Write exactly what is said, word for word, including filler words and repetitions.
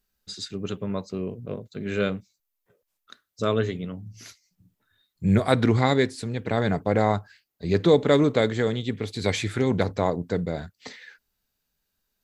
se si dobře pamatuju, jo, takže záleží, no. No a druhá věc, co mě právě napadá, je to opravdu tak, že oni ti prostě zašifrují data u tebe